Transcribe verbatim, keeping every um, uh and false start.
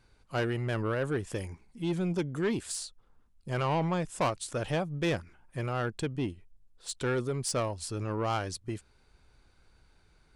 I remember everything, even the griefs, and all my thoughts that have been and are to be stir themselves and arise before